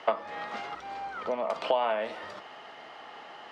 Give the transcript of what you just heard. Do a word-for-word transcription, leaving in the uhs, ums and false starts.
I'm gonna apply